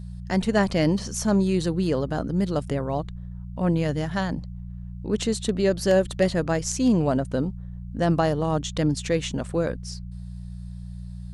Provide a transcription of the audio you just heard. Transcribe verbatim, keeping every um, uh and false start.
and to that end some use a wheel about the middle of their rod, or near their hand, which is to be observed better by seeing one of them than by a large demonstration of words.